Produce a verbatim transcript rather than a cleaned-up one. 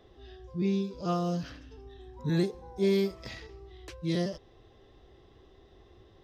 We are lit. Yeah.